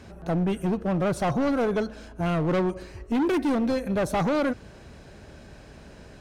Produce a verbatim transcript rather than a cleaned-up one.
தம்பி இது போன்ற சகோதரர்கள் உறவு. இன்றைக்கு வந்து இந்த சகோதரர்